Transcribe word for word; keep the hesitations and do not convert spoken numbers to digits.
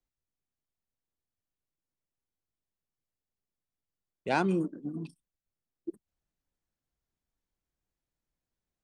يا عم